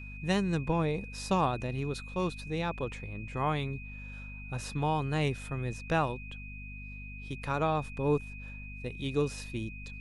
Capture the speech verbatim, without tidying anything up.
Then the boy saw that he was close to the apple tree, and drawing a small knife from his belt, he cut off both the eagle's feet.